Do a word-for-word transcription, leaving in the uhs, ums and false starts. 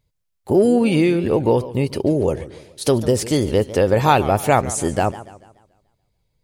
God jul och gott nytt år, stod det skrivet över halva framsidan.